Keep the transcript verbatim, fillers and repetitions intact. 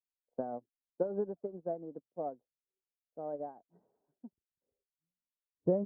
So those are the things I need to plug. That's all I got. Thank